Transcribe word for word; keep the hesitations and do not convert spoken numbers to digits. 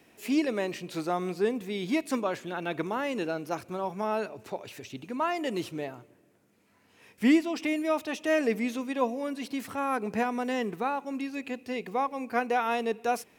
viele Menschen zusammen sind, wie hier zum Beispiel in einer Gemeinde, dann sagt man auch mal, boah, ich verstehe die Gemeinde nicht mehr. Wieso stehen wir auf der Stelle? Wieso wiederholen sich die Fragen permanent? Warum diese Kritik? Warum kann der eine das